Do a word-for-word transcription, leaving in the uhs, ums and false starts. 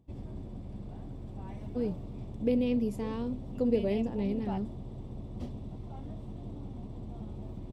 Ôi, bên em thì sao? Công việc của em dạo này thế nào?